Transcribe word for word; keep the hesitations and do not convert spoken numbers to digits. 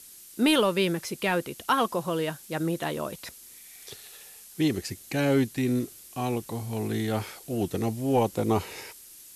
Milloin viimeksi käytit alkoholia ja mitä joit? Viimeksi käytin alkoholia uutena vuotena